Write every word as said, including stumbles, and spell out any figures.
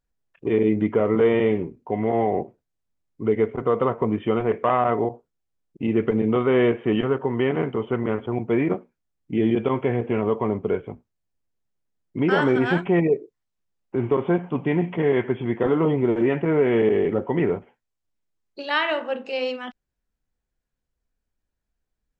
eh, indicarle cómo, de qué se tratan las condiciones de pago y dependiendo de si a ellos les conviene, entonces me hacen un pedido y yo tengo que gestionarlo con la empresa. Mira, me dices Ajá. que entonces tú tienes que especificarle los ingredientes de la comida. Claro, porque